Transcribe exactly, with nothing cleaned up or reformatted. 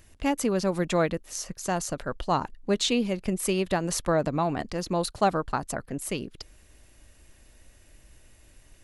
Patsy was overjoyed at the success of her plot, which she had conceived on the spur of the moment, as most clever plots are conceived.